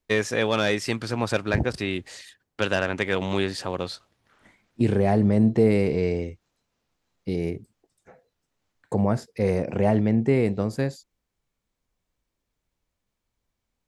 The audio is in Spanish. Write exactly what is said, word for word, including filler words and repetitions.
Es, eh, bueno, ahí sí empezamos a ser blancos y verdaderamente quedó muy sabroso. Y realmente, eh, eh, ¿cómo es? Eh, realmente, entonces,